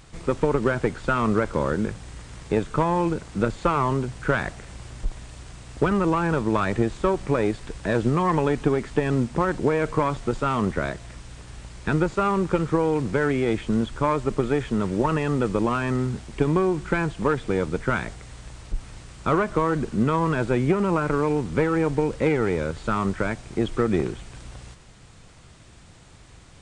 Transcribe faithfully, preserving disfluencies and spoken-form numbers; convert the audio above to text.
The photographic sound record is called the sound track. When the line of light is so placed as normally to extend part way across the sound track, and the sound-controlled variations cause the position of one end of the line to move transversely of the track, a record known as a unilateral variable area sound track is produced.